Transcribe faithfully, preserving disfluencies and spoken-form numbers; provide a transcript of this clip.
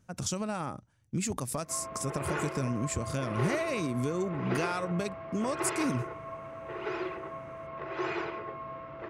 תחשוב על ה... מישהו קפץ קצת רחוק יותר ממישהו אחר. היי, והוא גר במוצקין.